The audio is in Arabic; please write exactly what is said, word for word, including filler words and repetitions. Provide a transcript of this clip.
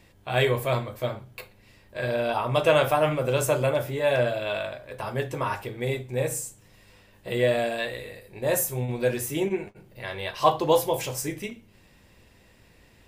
ايوه فاهمك فاهمك. آه، عامة انا فعلا المدرسة اللي انا فيها اتعاملت مع كمية ناس، هي ناس ومدرسين يعني حطوا بصمة في شخصيتي.